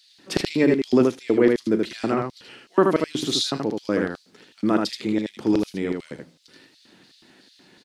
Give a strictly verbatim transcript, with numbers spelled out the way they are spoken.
taking any polyphony away from the piano, or if I use the sample player, I'm not taking any polyphony away.